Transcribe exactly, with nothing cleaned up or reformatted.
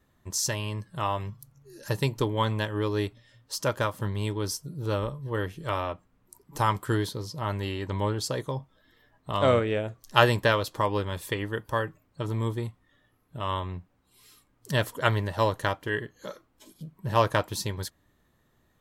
insane. Um, I think the one that really stuck out for me was the where uh, Tom Cruise was on the, the motorcycle. Um, oh, yeah. I think that was probably my favorite part of the movie. Um, if, I mean, the helicopter, uh, the helicopter scene was